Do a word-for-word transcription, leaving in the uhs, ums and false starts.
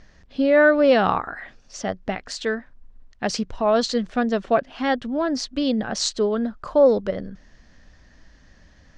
"Here we are," said Baxter, as he paused in front of what had once been a stone coal bin.